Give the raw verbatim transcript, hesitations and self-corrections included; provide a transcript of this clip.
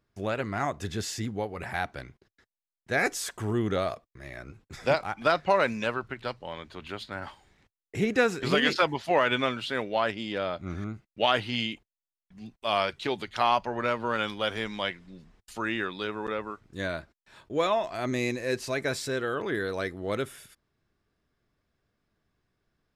let him out to just see what would happen. That's screwed up, man. That I, that part I never picked up on until just now. He does. Because like I said before, I didn't understand why he uh, mm-hmm. why he uh, killed the cop or whatever, and then let him like free or live or whatever. Yeah. Well, I mean, it's like I said earlier. Like, what if